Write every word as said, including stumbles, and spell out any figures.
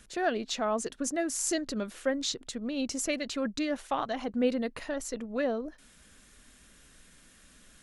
Surely, Charles, it was no symptom of friendship to me to say that your dear father had made an accursed will.